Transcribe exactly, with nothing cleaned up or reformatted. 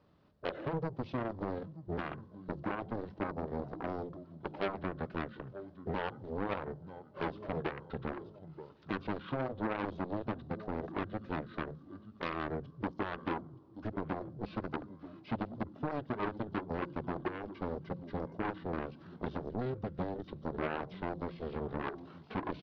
one hundred percent of the men have gone to this program have earned a college education. Not one has come back to do it. It's a show draws the linkage between education and the fact that people don't reciprocate. So the, the point that I think that we have to go back to, to, to a question is, is if we begin to provide services and growth to